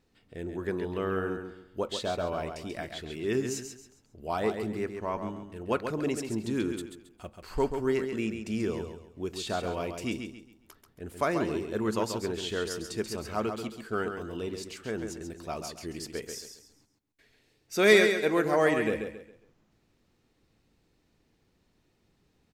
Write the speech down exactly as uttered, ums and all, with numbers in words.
And we're going to learn what shadow I T actually is, why it can be a problem, and what companies can do to appropriately deal with shadow I T. And finally, Edward's also going to share some tips on how to keep current on the latest trends in the cloud security space. So hey, Edward, how are you today?